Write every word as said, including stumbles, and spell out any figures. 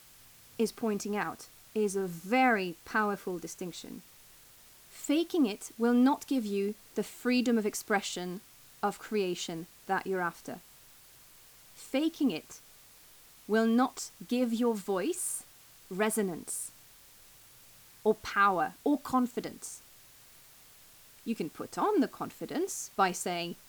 is pointing out is a very powerful distinction. Faking it will not give you the freedom of expression of creation that you're after. Faking it will not give your voice resonance or power or confidence. You can put on the confidence by saying,